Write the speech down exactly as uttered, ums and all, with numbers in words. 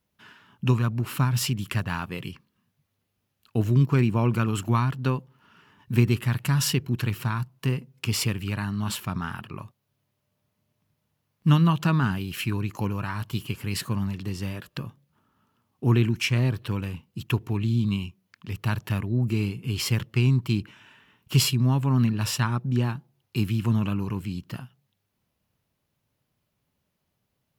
dove abbuffarsi di cadaveri. Ovunque rivolga lo sguardo, vede carcasse putrefatte che serviranno a sfamarlo. Non nota mai i fiori colorati che crescono nel deserto, o le lucertole, i topolini, le tartarughe e i serpenti che si muovono nella sabbia e vivono la loro vita.